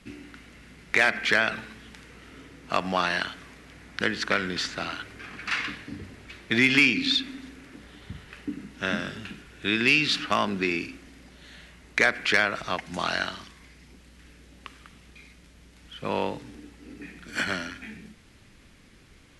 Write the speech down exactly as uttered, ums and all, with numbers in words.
capture of Maya. That is called Nisthar. Release. Uh, release from the capture of Maya. So, uh,